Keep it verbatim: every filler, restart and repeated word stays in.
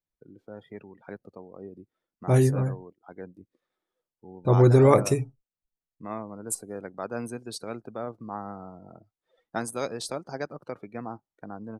اللي فيها خير والحاجات التطوعية دي مع ايوه رسالة ايوه. والحاجات دي. طب وبعدها ودلوقتي؟ ما ما انا لسه جاي لك، بعدها نزلت اشتغلت بقى مع، يعني اشتغ- اشتغلت حاجات اكتر في الجامعة. كان عندنا